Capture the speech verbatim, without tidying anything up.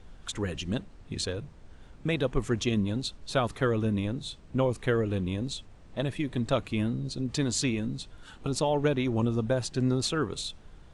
regiment, he said, made up of Virginians, South Carolinians, North Carolinians, and a few Kentuckians and Tennesseans, but it's already one of the best in the service.